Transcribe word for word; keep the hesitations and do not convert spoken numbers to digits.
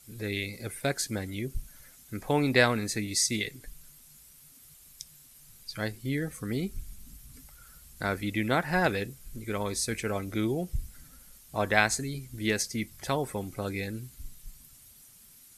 the effects menu and pulling down until you see it. It's right here for me. Now if you do not have it, you could always search it on Google. Audacity V S T telephone plugin.